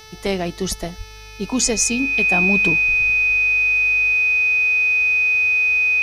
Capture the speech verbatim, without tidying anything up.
ite gaituzte, ikusezin eta mutu.